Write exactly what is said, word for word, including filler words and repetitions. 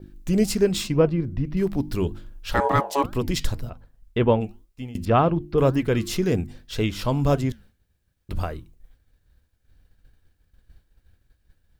তিনি ছিলেন শিবাজীর দ্বিতীয় পুত্র, সাম্রাজ্যের প্রতিষ্ঠাতা, এবং তিনি যার উত্তরাধিকারী ছিলেন সেই সম্ভাজির ভাই।